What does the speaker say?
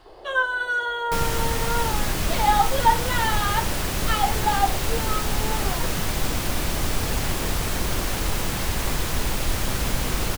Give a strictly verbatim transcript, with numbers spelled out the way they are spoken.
เดี๋ยวเพื่อนรัก I love you